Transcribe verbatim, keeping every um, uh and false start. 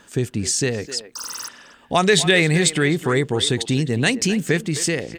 fifty-six. On this day in history, for April sixteenth, in nineteen fifty-six,